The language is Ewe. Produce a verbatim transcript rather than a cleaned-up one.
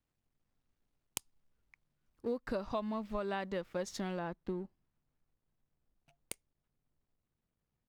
Woke xɔmevɔ la ɖe fesre la to.